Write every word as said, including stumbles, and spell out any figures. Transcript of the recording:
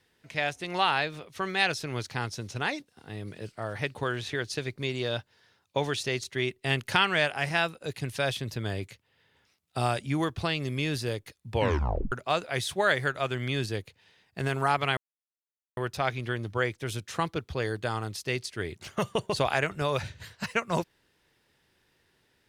Casting live from Madison, Wisconsin tonight. I am at our headquarters here at Civic Media over State Street. And Conrad, I have a confession to make. Uh, you were playing the music, but I swear I heard other music. And then Rob and I were talking during the break. There's a trumpet player down on State Street. So I don't know. I don't know.